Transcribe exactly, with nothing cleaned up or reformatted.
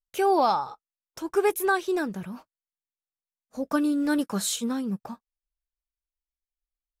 今日は特別な日なんだろ？他に何かしないのか？